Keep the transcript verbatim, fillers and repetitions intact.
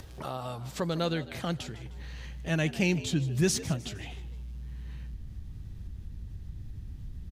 uh, from another country, and I came to this country.